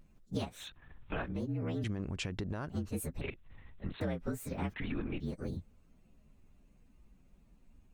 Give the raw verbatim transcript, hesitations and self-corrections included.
Yes, but I made an arrangement which I did not anticipate, and so I posted after you immediately.